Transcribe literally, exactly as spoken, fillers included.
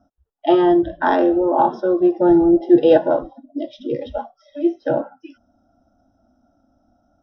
and I will also be going to A F O next year as well. So